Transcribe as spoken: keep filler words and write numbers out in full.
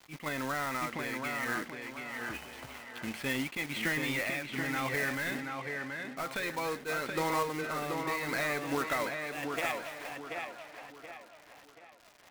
He playing around out there again. I'm saying you can't be straining your abdomen out here, man. I'll tell you about that, doing all them uh, damn ab workouts.